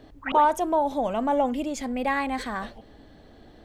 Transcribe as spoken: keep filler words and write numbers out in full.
บอสจะโมโหแล้วมาลงที่ดิฉันไม่ได้นะคะ